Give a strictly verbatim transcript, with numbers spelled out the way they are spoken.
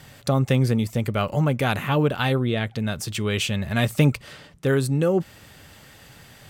on things and you think about, oh my God, how would I react in that situation? And I think there is no